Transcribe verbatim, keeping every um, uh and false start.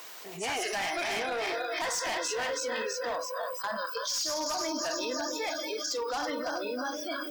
ね、確かに言われてみると、あの液晶画面が見えません。液晶画面が見えません。